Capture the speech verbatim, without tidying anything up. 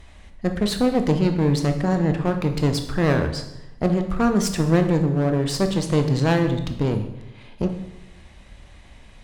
and persuaded the Hebrews that God had hearkened to his prayers, and had promised to render the waters such as they desired it to be,